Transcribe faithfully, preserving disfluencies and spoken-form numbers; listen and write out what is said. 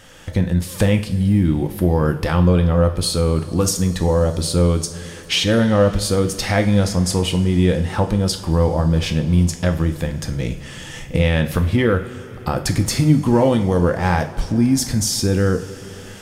And thank you for downloading our episode, listening to our episodes, sharing our episodes, tagging us on social media, and helping us grow our mission. It means everything to me. And from here, uh, to continue growing where we're at, please consider